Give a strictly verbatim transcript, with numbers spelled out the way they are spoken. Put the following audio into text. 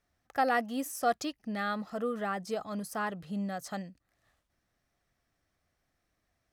का लागि सटिक नामहरू राज्यअनुसार भिन्न छन्।